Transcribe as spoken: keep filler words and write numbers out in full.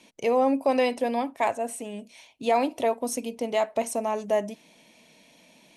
Eu amo quando eu entro numa casa assim, e ao entrar eu consigo entender a personalidade